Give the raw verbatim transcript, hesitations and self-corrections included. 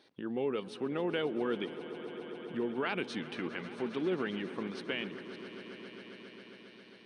Your motives were no doubt worthy. Your gratitude to him for delivering you from the Spaniards